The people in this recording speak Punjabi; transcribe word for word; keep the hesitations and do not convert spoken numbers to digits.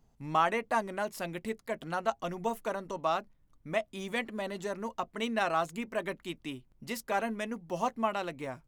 ਮਾੜੇ ਢੰਗ ਨਾਲ ਸੰਗਠਿਤ ਘਟਨਾ ਦਾ ਅਨੁਭਵ ਕਰਨ ਤੋਂ ਬਾਅਦ, ਮੈਂ ਇਵੈਂਟ ਮੈਨੇਜਰ ਨੂੰ ਆਪਣੀ ਨਾਰਾਜ਼ਗੀ ਪ੍ਰਗਟ ਕੀਤੀ ਜਿਸ ਕਾਰਨ ਮੈਨੂੰ ਬਹੁਤ ਮਾੜਾ ਲੱਗਿਆ।